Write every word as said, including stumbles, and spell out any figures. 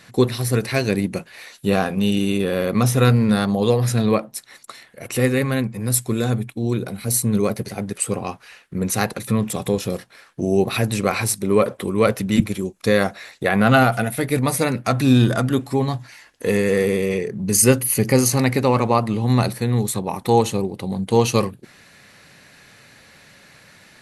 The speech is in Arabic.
تكون حصلت حاجة غريبة. يعني آه، مثلا موضوع مثلا الوقت، هتلاقي دايما الناس كلها بتقول انا حاسس ان الوقت بتعدي بسرعه من ساعه ألفين وتسعتاشر، ومحدش بقى حاسس بالوقت والوقت بيجري وبتاع. يعني انا انا فاكر مثلا قبل قبل الكورونا، آه، بالذات في كذا سنه كده ورا بعض اللي هم ألفين وسبعتاشر و18.